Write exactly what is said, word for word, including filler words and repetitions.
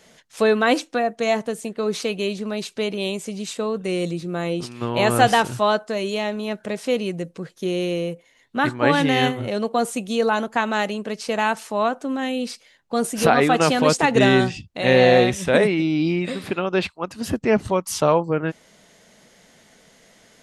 Foi o mais pe- perto assim que eu cheguei de uma experiência de show deles, mas essa da Nossa, foto aí é a minha preferida, porque marcou, né? imagino. Eu não consegui ir lá no camarim para tirar a foto, mas consegui uma Saiu na fotinha no foto Instagram. deles. É É. isso aí. E no final das contas você tem a foto salva, né?